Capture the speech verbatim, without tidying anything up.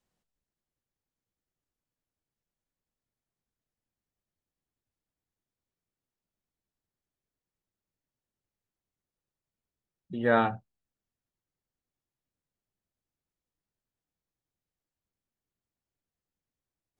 Já.